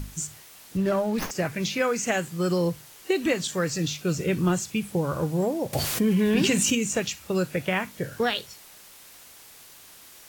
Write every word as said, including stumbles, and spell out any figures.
knows stuff, and she always has little tidbits for us, and she goes, it must be for a role, mm-hmm. because he's such a prolific actor. Right.